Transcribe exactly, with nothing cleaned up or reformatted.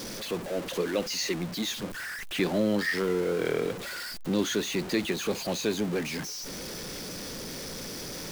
contre l'antisémitisme qui ronge euh, nos sociétés, qu'elles soient françaises ou belges.